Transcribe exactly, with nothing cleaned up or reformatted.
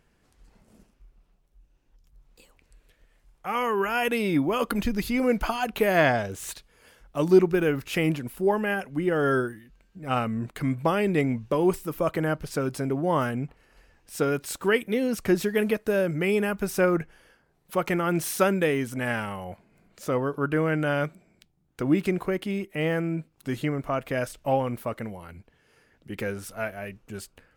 Alrighty, welcome to the Human Podcast. A little bit of change in format. We are um, combining both the fucking episodes into one. So it's great news because you're going to get the main episode fucking on Sundays now. So we're, we're doing uh, the Weekend Quickie and the Human Podcast all in fucking one. Because I, I just